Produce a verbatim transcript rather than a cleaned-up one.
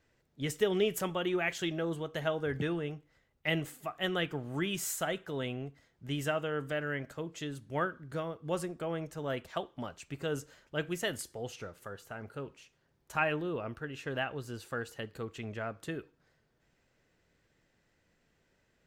You still need somebody who actually knows what the hell they're doing. And and like recycling these other veteran coaches weren't go- wasn't going to like help much because, like we said, Spoelstra, first time coach. Ty Lue, I'm pretty sure that was his first head coaching job too.